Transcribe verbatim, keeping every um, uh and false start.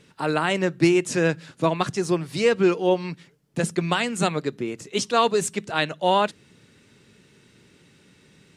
alleine bete? Warum macht ihr so einen Wirbel um das gemeinsame Gebet? Ich glaube, es gibt einen Ort,